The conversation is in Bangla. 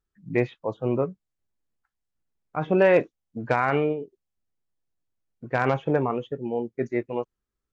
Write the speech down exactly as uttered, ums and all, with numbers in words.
বেশ পছন্দ। আসলে গান গান আসলে মানুষের মনকে যে কোনো